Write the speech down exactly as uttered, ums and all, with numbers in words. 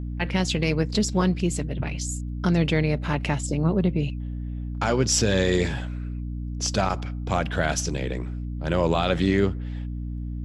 podcast today with just one piece of advice on their journey of podcasting, what would it be? I would say stop podcrastinating. I know a lot of you